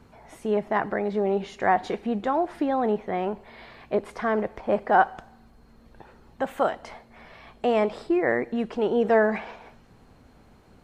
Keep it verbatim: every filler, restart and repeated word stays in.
See if that brings you any stretch. If you don't feel anything, it's time to pick up the foot. And here you can either